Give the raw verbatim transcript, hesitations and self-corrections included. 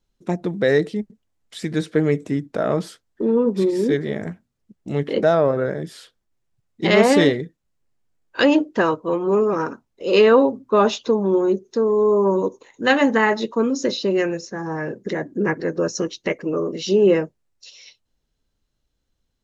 Back, se Deus permitir e tal. Acho que Uhum. seria muito É, da hora isso. E é, você? então, vamos lá. Eu gosto muito. Na verdade, quando você chega nessa, gra- na graduação de tecnologia,